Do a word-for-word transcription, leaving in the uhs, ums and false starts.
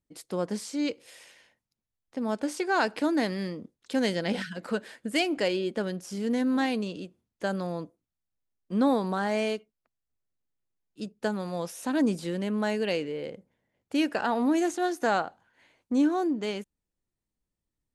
ちょっと私、でも私が去年、去年じゃないや、こう前回多分じゅうねんまえに行ったのの前、行ったのもさらにじゅうねんまえぐらいで、っていうか、あ、思い出しました。日本で